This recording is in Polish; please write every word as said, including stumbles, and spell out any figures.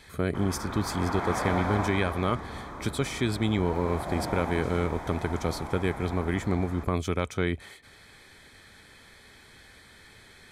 instytucji z dotacjami będzie jawna. Czy coś się zmieniło w tej sprawie od tamtego czasu? Wtedy jak rozmawialiśmy, mówił pan, że raczej